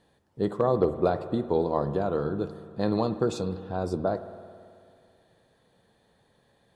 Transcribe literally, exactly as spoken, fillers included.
A crowd of black people are gathered, and one person has a back